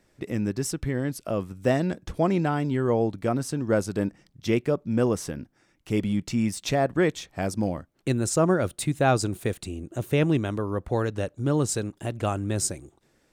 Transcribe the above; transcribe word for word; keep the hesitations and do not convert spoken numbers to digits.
in the disappearance of then twenty-nine-year-old Gunnison resident Jacob Millison. K B U T's Chad Rich has more. In the summer of two thousand fifteen, a family member reported that Millison had gone missing.